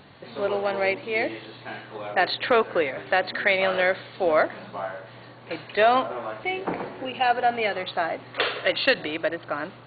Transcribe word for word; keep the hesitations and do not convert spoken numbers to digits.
This little one right here, that's trochlear. That's cranial nerve four. I don't think we have it on the other side. It should be, but it's gone.